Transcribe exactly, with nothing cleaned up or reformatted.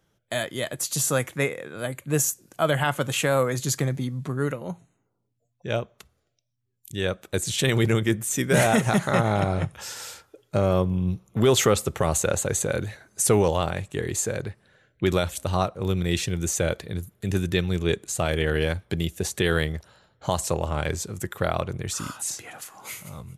uh, yeah, it's just like they like this other half of the show is just going to be brutal. Yep. Yep. It's a shame we don't get to see that. um, we'll trust the process, I said. So will I, Gary said. We left the hot illumination of the set and into the dimly lit side area beneath the staring, hostile eyes of the crowd in their seats. Oh, beautiful. Um,